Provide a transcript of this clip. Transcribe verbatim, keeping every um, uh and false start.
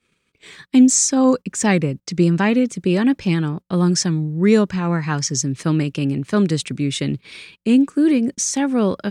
I'm so excited to be invited to be on a panel along some real powerhouses in filmmaking and film distribution, including several of